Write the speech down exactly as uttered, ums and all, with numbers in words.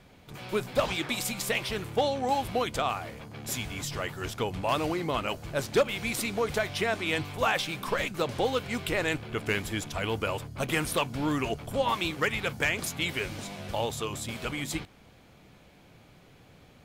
with W B C-sanctioned Full Rules Muay Thai. See these strikers go mano-a-mano as W B C Muay Thai champion Flashy Craig the Bullet Buchanan defends his title belt against the brutal Kwame Ready to Bang Stevens. Also see W C